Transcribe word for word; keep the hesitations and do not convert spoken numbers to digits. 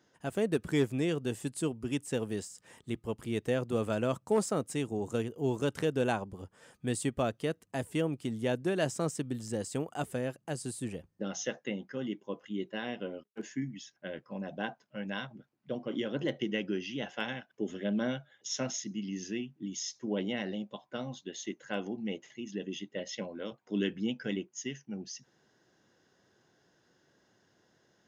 afin de prévenir de futurs bris de service. Les propriétaires doivent alors consentir au, re- au retrait de l'arbre. M. Paquette affirme qu'il y a de la sensibilisation à faire à ce sujet. Dans certains cas, les propriétaires euh, refusent euh, qu'on abatte un arbre. Donc, il y aura de la pédagogie à faire pour vraiment sensibiliser les citoyens à l'importance de ces travaux de maîtrise de la végétation-là pour le bien collectif, mais aussi